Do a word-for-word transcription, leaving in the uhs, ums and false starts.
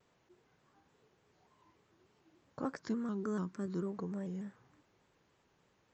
как ты могла подруга моя